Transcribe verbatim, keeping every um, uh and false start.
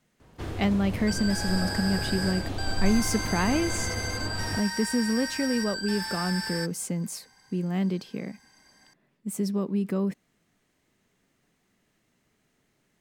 And like her cynicism was coming up. She's like, are you surprised? Like, this is literally what we've gone through since we landed here. This is what we go through.